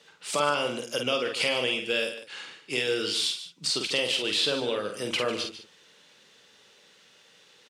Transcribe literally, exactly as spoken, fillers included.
find another county that is substantially similar in terms of